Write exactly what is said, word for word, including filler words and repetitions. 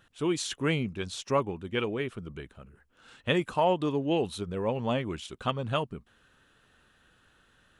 So he screamed and struggled to get away from the big hunter, and he called to the wolves in their own language to come and help him.